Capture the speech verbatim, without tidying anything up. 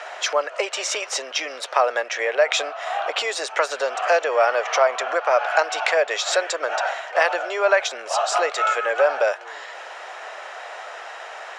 which won eighty seats in June's parliamentary election, accuses President Erdogan of trying to whip up anti-Kurdish sentiment ahead of new elections slated for November.